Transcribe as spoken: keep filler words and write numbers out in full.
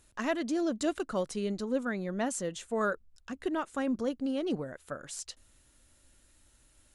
I had a deal of difficulty in delivering your message, for I could not find Blakeney anywhere at first.